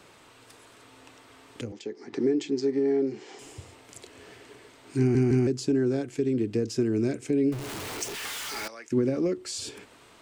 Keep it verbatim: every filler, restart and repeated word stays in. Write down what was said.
Double check my dimensions again. Now, dead center of that fitting to dead center in that fitting. I like the way that looks.